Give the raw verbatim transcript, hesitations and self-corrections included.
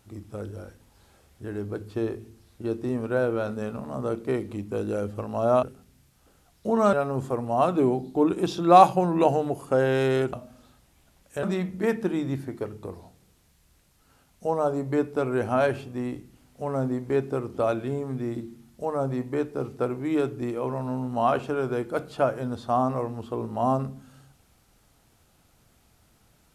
किया जाए। जिहड़े बच्चे यतीम रह पैंदे ने उन्हां दा के किया जाए। फरमाया उन्हां नूं फरमा दिओ कुल इस्लाहुन लहुम खैर, इहदी बेहतरी दी फिक्र करो, उन्हां दी बेहतर रिहाइश दी, उन्हां दी बेहतर तालीम दी, उन्हां दी बेहतर तरबियत दी और उन्होंने माशरे दा एक अच्छा इंसान और मुसलमान